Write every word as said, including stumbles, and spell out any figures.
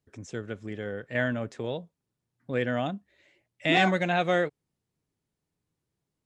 Conservative leader Erin O'Toole later on. And yeah. we're going to have our